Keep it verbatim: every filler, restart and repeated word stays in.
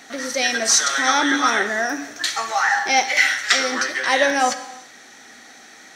His name is Tom Harner, and, and I don't know